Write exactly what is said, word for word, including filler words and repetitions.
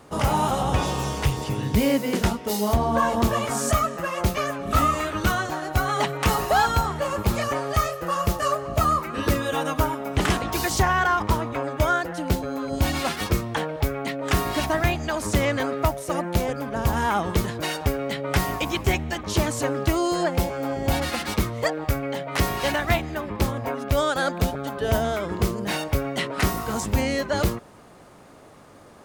If you live it off the wall. Life is something that live life off the wall. Live your life off the wall. Live it off the wall. You can shout out all you want to, cause there ain't no sin and folks are getting loud. If you take the chance and do it, then there ain't no one who's gonna put you down. Cause with a